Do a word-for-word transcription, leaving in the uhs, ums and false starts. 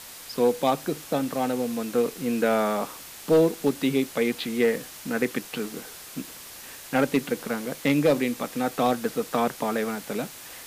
So Pakistan இராணுவம் வந்து இந்த போர் ஒத்திகை பயிற்சியை நடைபெற்று நடத்திட்டு இருக்கிறாங்க. எங்கே அப்படின்னு பார்த்தோன்னா தார் டிச தார் பாலைவனத்தில்